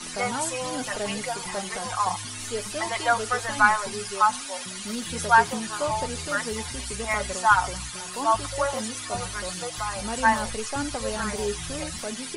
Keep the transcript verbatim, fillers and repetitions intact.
канал и на странице ВКонтакте. Все ссылки в описании к видео. Никита Кузнецов решил завести себе подружку. Знакомьтесь, это мисс Панасоник. Марина Африкантова и Андрей Чуев.